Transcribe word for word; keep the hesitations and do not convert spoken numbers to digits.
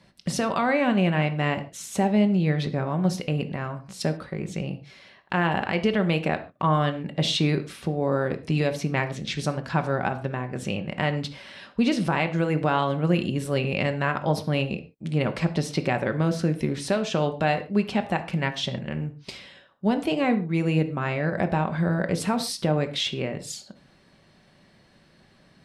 So Ariane and I met seven years ago, almost eight now. It's so crazy. Uh, I did her makeup on a shoot for the U F C magazine. She was on the cover of the magazine, and we just vibed really well and really easily. And that ultimately, you know, kept us together, mostly through social, but we kept that connection. And one thing I really admire about her is how stoic she is.